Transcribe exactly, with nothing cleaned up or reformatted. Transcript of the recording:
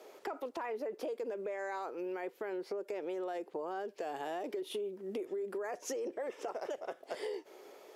A couple times I've taken the bear out and my friends look at me like, what the heck? Is she regressing or something?